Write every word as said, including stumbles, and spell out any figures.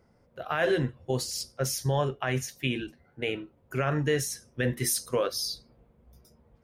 The island hosts a small ice field named Grandes Ventisqueros.